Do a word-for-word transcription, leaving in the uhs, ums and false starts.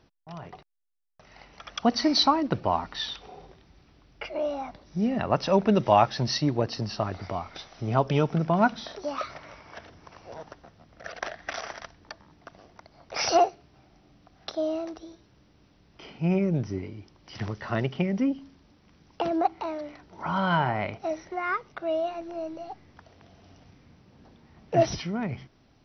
Right. What's inside the box? Crayons. Yeah, let's open the box and see what's inside the box. Can you help me open the box? Yeah. Candy. Candy. Do you know what kind of candy? M and M's. Right. It's not crayons in it. That's right.